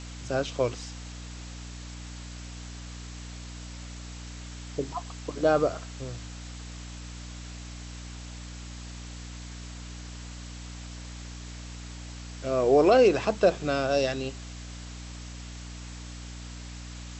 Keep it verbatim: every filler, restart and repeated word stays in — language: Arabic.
متنساهاش خالص. المواقف كلها بقى. مم. اه والله حتى احنا يعني